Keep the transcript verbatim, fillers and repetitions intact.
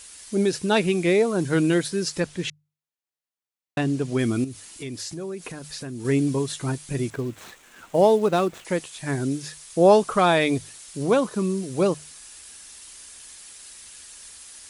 When Miss Nightingale and her nurses stepped ashore in a land of women in snowy caps and rainbow-striped petticoats, all with outstretched hands, all crying, "Welcome, welcome,"